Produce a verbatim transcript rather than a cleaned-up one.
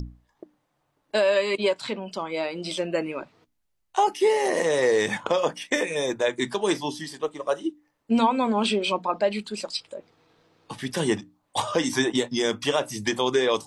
Euh, il y a très longtemps, il y a une dizaine d'années, ouais. Ok, ok. D'ac- et comment ils ont su? C'est toi qui leur as dit? Non, non, non, je- j'en parle pas du tout sur TikTok. Oh putain, il y a, des- il y a, il y a un pirate, il se détendait entre